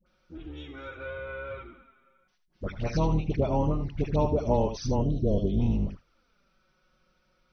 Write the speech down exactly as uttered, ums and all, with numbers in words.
و کسانی که به آنان کتاب آسمانی داده ایم